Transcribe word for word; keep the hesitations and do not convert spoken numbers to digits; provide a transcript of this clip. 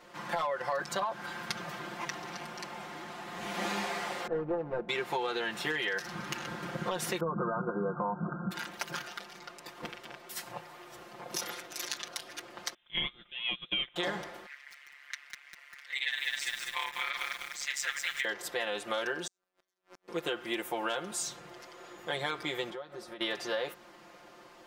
powered hardtop. And again, the beautiful leather interior. Let's take a look around the vehicle. Here. Again, this is the Volvo C seventy here at Spanos Motors with their beautiful rims. I hope you've enjoyed this video today.